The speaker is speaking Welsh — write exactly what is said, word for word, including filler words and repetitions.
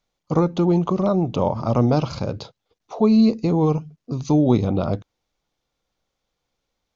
Rydw i'n gwrando ar y merched. Pwy yw'r ddwy yna?